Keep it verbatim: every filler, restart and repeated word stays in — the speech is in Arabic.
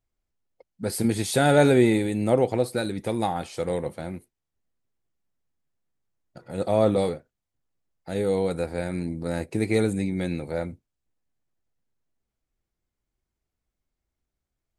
بس مش الشمع بقى اللي بي... النار وخلاص، لا اللي بيطلع على الشرارة، فاهم؟ اه لا. ايوه هو ده، فاهم؟ كده كده لازم نجيب منه، فاهم؟